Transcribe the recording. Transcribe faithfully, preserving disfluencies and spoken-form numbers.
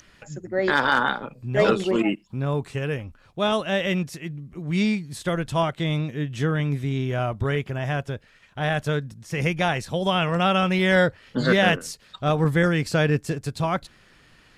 So the great, ah, no, sweet. No kidding. Well, and we started talking during the uh, break, and I had to, I had to say, "Hey guys, hold on, we're not on the air yet. uh, we're very excited to, to talk."